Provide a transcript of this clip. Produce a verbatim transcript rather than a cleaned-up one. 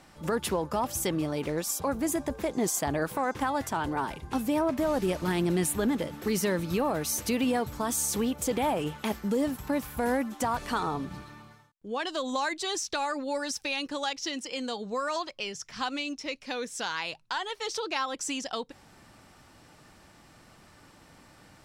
virtual golf simulators, or visit the fitness center for a Peloton ride. Availability at Langham is limited. Reserve your Studio Plus suite today at live preferred dot com. One of the largest Star Wars fan collections in the world is coming to Cosi. Unofficial Galaxies open.